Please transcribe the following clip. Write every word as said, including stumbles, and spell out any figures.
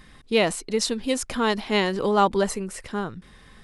Yes, it is from his kind hand all our blessings come.